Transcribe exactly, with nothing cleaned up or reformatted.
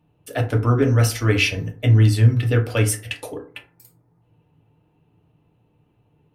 at the Bourbon Restoration and resumed their place at court.